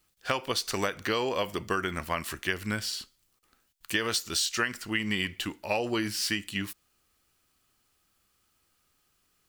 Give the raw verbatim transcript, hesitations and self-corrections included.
Help us to let go of the burden of unforgiveness. Give us the strength we need to always seek you.